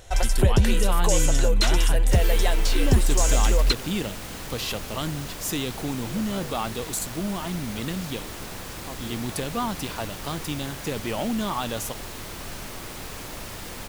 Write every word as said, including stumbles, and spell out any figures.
وعند علينا ما حدث لا تبتعد كثيرا، فالشطرنج سيكون هنا بعد أسبوع من اليوم. لمتابعة حلقاتنا تابعونا على صفحة